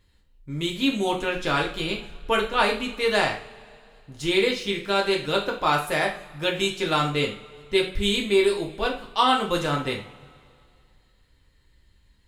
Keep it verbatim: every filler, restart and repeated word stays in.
मिगी मोटर चालकें भड़काई दित्ते दा ऐ जेह्ड़े शिड़का दे गलत पास्सै गड्डी चलांदे न ते फ्ही मेरे उप्पर हार्न बजांदे न।